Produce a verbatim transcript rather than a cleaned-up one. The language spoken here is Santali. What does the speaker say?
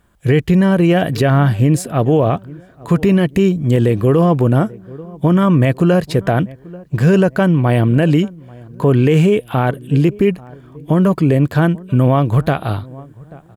ᱨᱮᱴᱤᱱᱟ ᱨᱮᱭᱟᱜ ᱡᱟᱦᱟᱸ ᱦᱤᱸᱥ ᱟᱵᱚᱣᱟᱜ ᱠᱷᱩᱸᱴᱤᱱᱟᱹᱴᱤ ᱧᱮᱞᱮ ᱜᱚᱲᱚ ᱟᱵᱚᱱᱟ, ᱚᱱᱟ ᱢᱮᱠᱩᱞᱟᱨ ᱪᱮᱛᱟᱱ ᱜᱷᱟᱹᱞ ᱟᱠᱟᱱ ᱢᱟᱭᱟᱢ ᱱᱟᱹᱞᱤ ᱠᱚ ᱞᱮᱦᱮ ᱟᱨ ᱞᱤᱯᱤᱰ ᱚᱰᱳᱠ ᱞᱮᱱᱠᱷᱟᱱ ᱱᱚᱣᱟ ᱜᱷᱚᱴᱟᱜᱼᱟ ᱾